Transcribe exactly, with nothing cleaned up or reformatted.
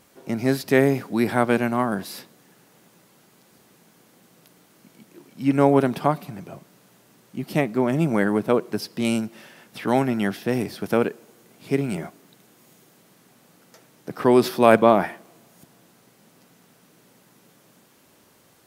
in his day, we have it in ours. You know what I'm talking about. You can't go anywhere without this being thrown in your face, without it hitting you. The crows fly by.